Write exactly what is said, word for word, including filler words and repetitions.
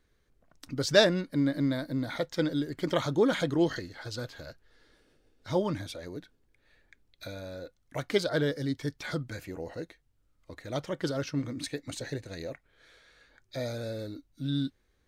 بس ذن ان ان ان حتى اللي كنت راح اقولها حق روحي حزتها، هونها سعود، أه ركز على اللي تحبه في روحك، اوكي، لا تركز على شو مستحيل يتغير. أه